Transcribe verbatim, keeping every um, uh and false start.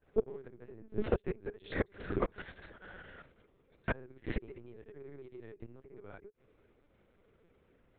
such things that just um, you know, in nothing about it.